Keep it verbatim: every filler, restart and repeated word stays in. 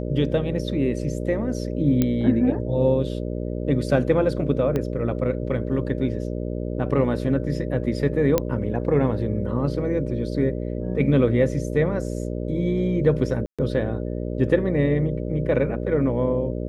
Yo también estudié sistemas y, Ujú. digamos, me gustaba el tema de los computadores, pero, la, pro- por ejemplo, lo que tú dices, la programación a ti, se- a ti se te dio, a mí la programación no se me dio, entonces yo estudié Mm. tecnología de sistemas y, no, pues, an- o sea, yo terminé mi, mi carrera, pero no.